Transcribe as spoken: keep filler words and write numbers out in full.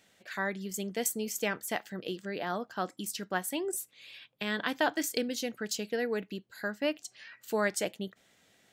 card using this new stamp set from Avery Elle called Easter Blessings, and I thought this image in particular would be perfect for a technique.